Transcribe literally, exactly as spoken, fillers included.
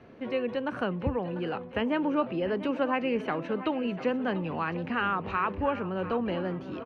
这个真的很不容易了。咱先不说别的，就说它这个小车动力真的牛啊！你看啊，爬坡什么的都没问题。